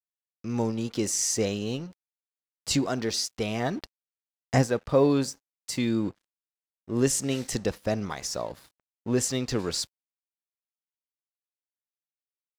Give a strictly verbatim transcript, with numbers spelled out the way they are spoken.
Monique is saying to understand, as opposed to listening to defend myself, listening to respond.